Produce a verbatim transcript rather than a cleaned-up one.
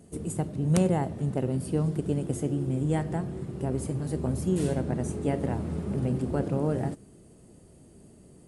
Esa primera intervención que tiene que ser inmediata, que a veces no se consigue, hora para psiquiatra en veinticuatro horas.